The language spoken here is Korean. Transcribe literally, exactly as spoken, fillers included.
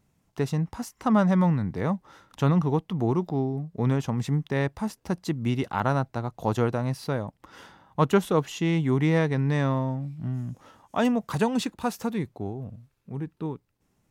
대신 파스타만 해먹는데요. 저는 그것도 모르고 오늘 점심때 파스타집 미리 알아놨다가 거절당했어요. 어쩔 수 없이 요리해야겠네요. 음. 아니 뭐 가정식 파스타도 있고 우리 또